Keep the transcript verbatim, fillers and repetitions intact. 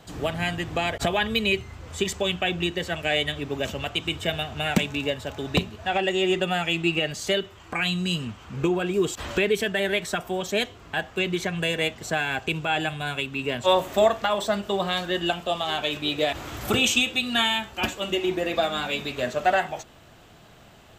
one hundred bar. Sa one minute, six point five liters ang kaya niyang ibuga. So matipid siya mga kaibigan sa tubig. Nakalagay dito mga kaibigan, self-priming, dual use. Pwede siya direct sa faucet at pwede siyang direct sa timbalang mga kaibigan. So four thousand two hundred lang to mga kaibigan. Free shipping na, cash on delivery pa mga kaibigan. So tara,